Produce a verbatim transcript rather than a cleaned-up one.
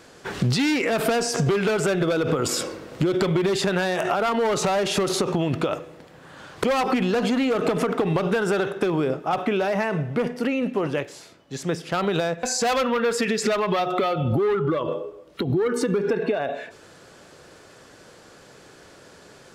Ji F S builders and developers जो एक combination है आराम और आसाइश और सुकून का, जो आपकी लग्जरी और कंफर्ट को मद्देनजर रखते हुए आपके लाए हैं बेहतरीन प्रोजेक्ट्स, जिसमें शामिल है सेवन वंडर सिटी इस्लामाबाद का गोल्ड ब्लॉक। तो गोल्ड से बेहतर क्या है?